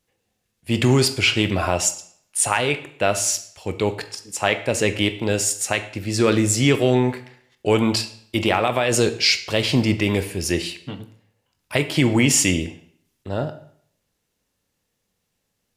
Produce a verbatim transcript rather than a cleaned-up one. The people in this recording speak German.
Wie du es beschrieben hast, zeigt das Produkt, zeigt das Ergebnis, zeigt die Visualisierung und idealerweise sprechen die Dinge für sich. Mhm. Ikiwisi, ne?